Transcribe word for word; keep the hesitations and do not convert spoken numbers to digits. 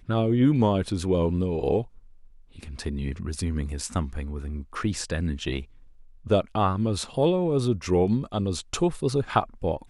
Now you might as well know," he continued, resuming his thumping with increased energy, "that I'm as hollow as a drum and as tough as a hat box.